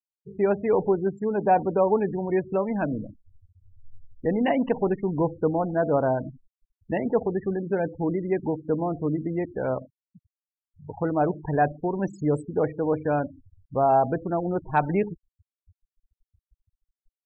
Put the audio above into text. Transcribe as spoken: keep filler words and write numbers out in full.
سیاسی اپوزیسیون در به داغون جمهوری اسلامی همینه. یعنی نه اینکه خودشون گفتمان ندارن، نه اینکه خودشون نمیتونن تولید یک گفتمان، تولید یک به قول معروف پلتفرم سیاسی داشته باشن و بتونن اون رو تبلیغ